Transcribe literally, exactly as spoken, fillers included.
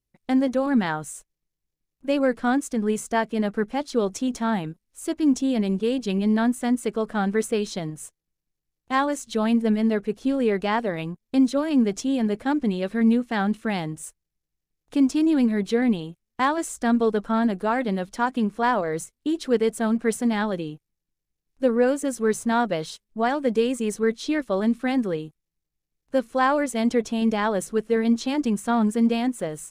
and the Dormouse. They were constantly stuck in a perpetual tea time, sipping tea and engaging in nonsensical conversations. Alice joined them in their peculiar gathering, enjoying the tea and the company of her newfound friends. Continuing her journey, Alice stumbled upon a garden of talking flowers, each with its own personality. The roses were snobbish, while the daisies were cheerful and friendly. The flowers entertained Alice with their enchanting songs and dances.